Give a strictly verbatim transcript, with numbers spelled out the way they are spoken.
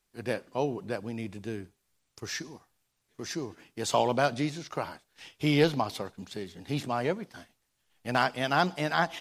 that, oh, that we need to do. For sure. For sure. It's all about Jesus Christ. He is my circumcision. He's my everything. And I and I'm and I